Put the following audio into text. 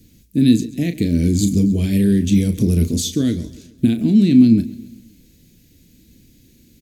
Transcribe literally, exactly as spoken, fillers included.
than as echoes of the wider geopolitical struggle, not only among the